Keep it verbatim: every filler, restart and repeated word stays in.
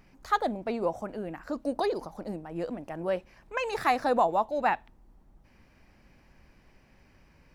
ถ้าเกิดมึงไปอยู่กับคนอื่นอะคือกูก็อยู่กับคนอื่นมาเยอะเหมือนกันเว้ยไม่มีใครเคยบอกว่ากูแบบ